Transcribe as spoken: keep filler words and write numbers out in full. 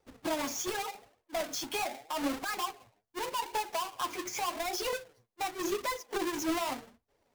relació del xiquet amb el pare no pertoca a fixar règim de visites provisional.